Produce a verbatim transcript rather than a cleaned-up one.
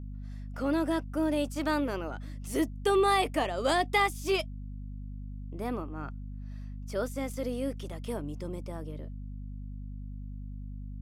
この学校で一番なのはずっと前から私。でもまあ挑戦する勇気だけは認めてあげる。